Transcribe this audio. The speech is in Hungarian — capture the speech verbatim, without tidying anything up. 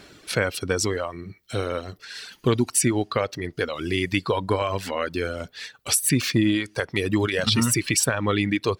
felfedez olyan ö, produkciókat, mint például Lady Gaga, vagy ö, a sci-fi, tehát mi egy óriási uh-huh. sci-fi számmal indított,